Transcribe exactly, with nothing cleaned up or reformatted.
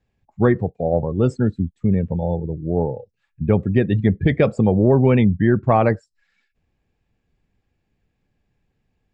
grateful for all of our listeners who tune in from all over the world. And don't forget that you can pick up some award-winning beer products